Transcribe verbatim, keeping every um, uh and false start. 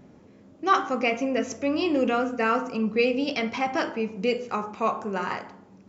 not forgetting the springy noodles doused in gravy and peppered with bits of pork lard